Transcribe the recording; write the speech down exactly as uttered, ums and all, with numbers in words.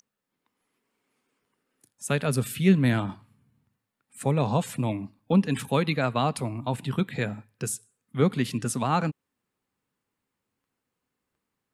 Seid also vielmehr voller Hoffnung und in freudiger Erwartung auf die Rückkehr des wirklichen, des wahren